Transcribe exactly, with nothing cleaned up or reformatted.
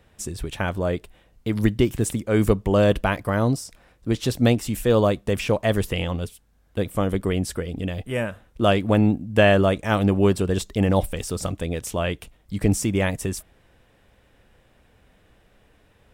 which have like it ridiculously over blurred backgrounds, which just makes you feel like they've shot everything on a like front of a green screen, you know? Yeah. Like when they're like out in the woods or they're just in an office or something, it's like you can see the actors